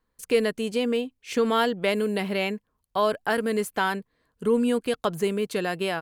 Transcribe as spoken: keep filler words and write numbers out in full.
اس کے نتیجے میں شمال بین النہرین اور ارمنستان رومیوں کے قبضے میں چلا گیا۔